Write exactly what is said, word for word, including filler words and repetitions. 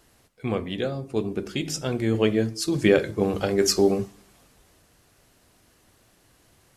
Immer wieder wurden Betriebsangehörige zu Wehrübungen eingezogen.